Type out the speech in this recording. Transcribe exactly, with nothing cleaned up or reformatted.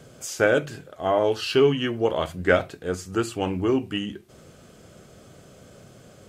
said, I'll show you what I've got, as this one will be